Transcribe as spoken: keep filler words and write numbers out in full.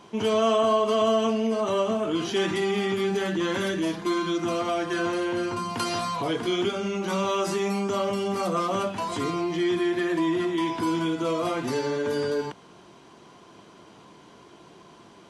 Calanlar şehirde gel, kırda gel. Haykırınca zindanlar, zincirleri kırda gel.